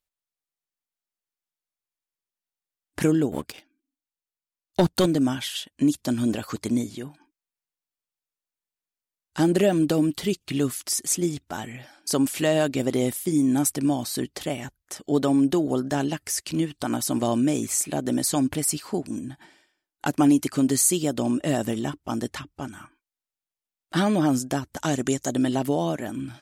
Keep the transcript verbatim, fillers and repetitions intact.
Prolog. åttonde mars nittonhundrasjuttionio. Han drömde om tryckluftsslipar som flög över det finaste masurträt och de dolda laxknutarna som var mejslade med sån precision att man inte kunde se de överlappande tapparna. Han och hans datt arbetade med lavoaren